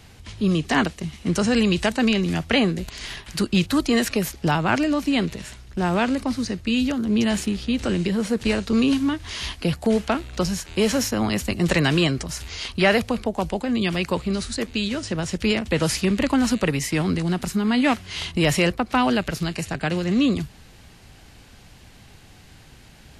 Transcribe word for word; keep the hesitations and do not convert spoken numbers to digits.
imitarte. Entonces, al imitar también el niño aprende. Tú, y tú tienes que lavarle los dientes, lavarle con su cepillo. Mira, así, hijito, le empiezas a cepillar tú misma, que escupa. Entonces, esos son este, entrenamientos. Ya después, poco a poco, el niño va a ir cogiendo su cepillo, se va a cepillar, pero siempre con la supervisión de una persona mayor, ya sea el papá o la persona que está a cargo del niño.